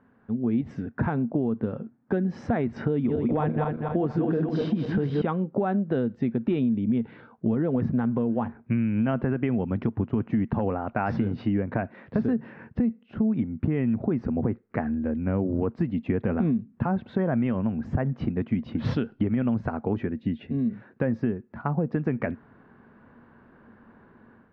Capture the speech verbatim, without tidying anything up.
为止看过的跟赛车有关的，或是跟汽车相关的这个电影里面，我认为是 number one。嗯，那在这边我们就不做剧透啦，大家进戏院看。但是这出影片为什么会感人呢？我自己觉得啦，嗯，它虽然没有那种煽情的剧情，是也没有那种洒狗血的剧情，嗯，但是它会真正感。